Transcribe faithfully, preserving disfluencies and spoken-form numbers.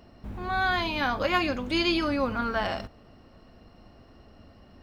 ไม่อ่ะก็อยากอยู่ทุกที่ที่อยู่อยู่นั่นแหละ